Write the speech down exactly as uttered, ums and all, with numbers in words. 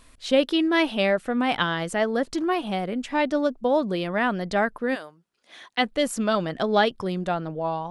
Shaking my hair from my eyes, I lifted my head and tried to look boldly around the dark room. At this moment, a light gleamed on the wall.